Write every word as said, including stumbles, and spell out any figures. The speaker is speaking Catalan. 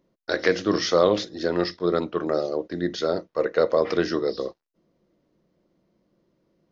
Aquests dorsals ja no es podran tornar a utilitzar per cap altre jugador.